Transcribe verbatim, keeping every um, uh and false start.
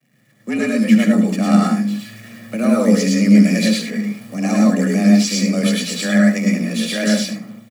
We live in troubled times, but always in human history, when outward events seem most distracting and distressing.